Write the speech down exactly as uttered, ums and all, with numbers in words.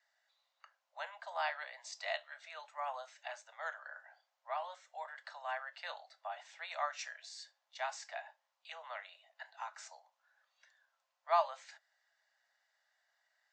When Kalaira instead revealed Raloth as the murderer, Raloth ordered Kalaira killed by three archers, Jaska, Ilmari, and Axel. Raloth